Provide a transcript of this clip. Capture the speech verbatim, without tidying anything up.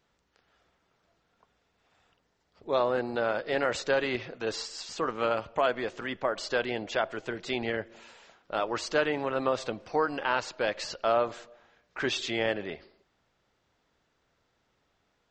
Well, in uh, in our study, this sort of a, probably be a three-part study in chapter thirteen here, uh, we're studying one of the most important aspects of Christianity.